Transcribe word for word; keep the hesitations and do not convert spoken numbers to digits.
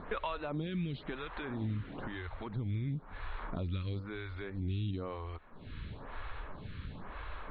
یه آدمه مشکلات داریم توی خودمون از لحاظ ذهنی یا